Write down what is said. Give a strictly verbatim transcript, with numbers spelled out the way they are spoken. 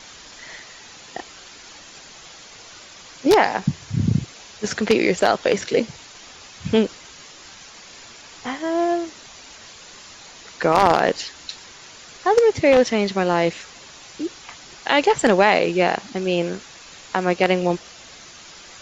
Yeah. Just compete with yourself, basically. um, God. How did material change my life? I guess in a way, yeah. I mean, am I getting one